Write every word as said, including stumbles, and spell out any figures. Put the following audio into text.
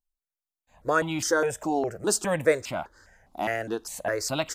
My new show is called Mister Adventure, and it's a selection